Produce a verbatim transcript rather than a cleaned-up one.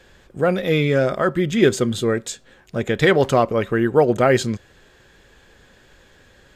run a uh, R P G of some sort, like a tabletop, like where you roll dice and